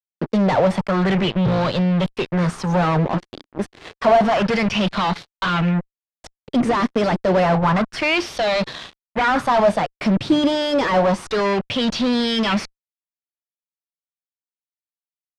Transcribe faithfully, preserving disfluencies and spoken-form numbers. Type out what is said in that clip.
I think that was like a little bit more in the fitness realm of things. However, it didn't take off um, exactly like the way I wanted to. So whilst I was like competing, I was still PTing, I was